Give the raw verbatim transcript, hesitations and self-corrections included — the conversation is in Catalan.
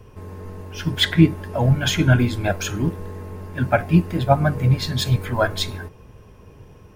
Subscrit a un nacionalisme absolut, el partit es va mantenir sense influència.